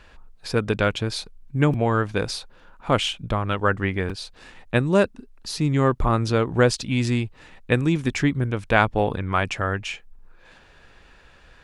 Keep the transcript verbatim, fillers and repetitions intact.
said the Duchess. "No more of this. Hush, Donna Rodriguez, and let Signor Panza rest easy, and leave the treatment of Dapple in my charge."